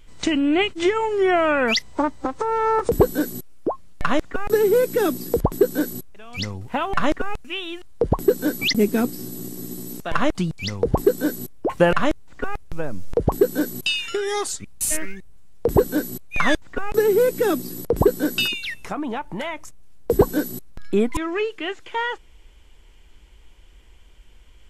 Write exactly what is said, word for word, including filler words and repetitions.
to Nick Junior I've got the hiccups. I don't know how I got these hiccups, but I do know that I got them. Yes. I've got the hiccups. Coming up next, it's Eureka's Cast.